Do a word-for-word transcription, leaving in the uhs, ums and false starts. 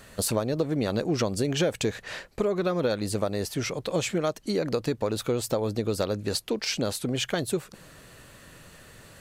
finansowania do wymiany urządzeń grzewczych. Program realizowany jest już od ośmiu lat i jak do tej pory skorzystało z niego zaledwie stu trzynastu mieszkańców.